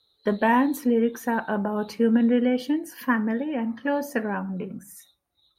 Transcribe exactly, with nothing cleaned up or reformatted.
The band's lyrics are about human relations, family, and close surroundings.